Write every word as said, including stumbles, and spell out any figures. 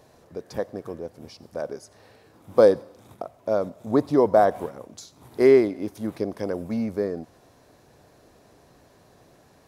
the technical definition of that is. But um, with your background, A, if you can kind of weave in